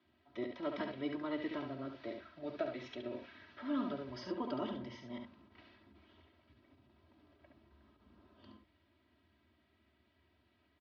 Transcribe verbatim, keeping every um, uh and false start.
ってただ単に恵まれてたんだなって思ったんですけど、ポーランドでもそういうことあるんですね。